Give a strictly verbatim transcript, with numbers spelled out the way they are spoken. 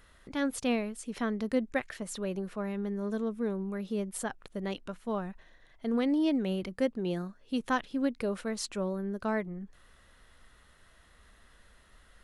Downstairs he found a good breakfast waiting for him in the little room where he had slept the night before, and when he had made a good meal, he thought he would go for a stroll in the garden.